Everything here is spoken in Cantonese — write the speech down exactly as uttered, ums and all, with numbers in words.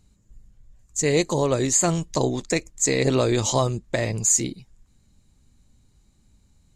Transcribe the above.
這個女生到的這裡看病時，